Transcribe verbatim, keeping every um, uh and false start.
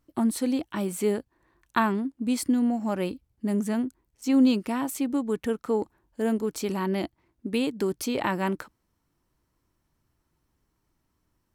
अनसुली आइजो, आं बिष्णु महरै नोंजों जिउनि गासैबो बोथोरखौ रोंगौथि लानो बे द'थि आगानखौ